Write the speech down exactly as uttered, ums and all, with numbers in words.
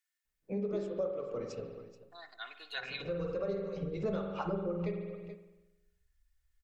তুমি তো প্রায় সুপার ফ্লপ করেছে। হ্যাঁ আমি তো জানি। সেটা বলতে পারি তুমি হিন্দিতে না ভালো কন্টেন্ট